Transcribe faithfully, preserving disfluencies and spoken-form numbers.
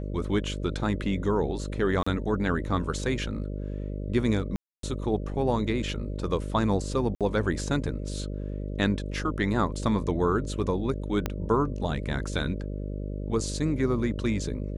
with which the Taipei girls carry on an ordinary conversation, giving a musical prolongation to the final syllable of every sentence, and chirping out some of the words with a liquid bird-like accent, was singularly pleasing.